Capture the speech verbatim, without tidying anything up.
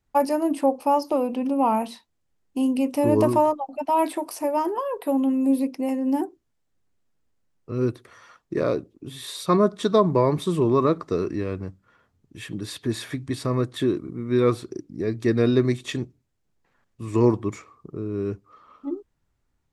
Aca'nın çok fazla ödülü var. İngiltere'de Doğru. falan o kadar çok seven var ki onun müziklerini. Evet. Ya sanatçıdan bağımsız olarak da yani şimdi spesifik bir sanatçı biraz ya genellemek için zordur. Ee, Hı?